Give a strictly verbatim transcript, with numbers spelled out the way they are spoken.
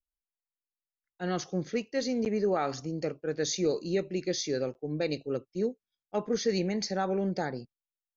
En els conflictes individuals d'interpretació i aplicació del conveni col·lectiu, el procediment serà voluntari.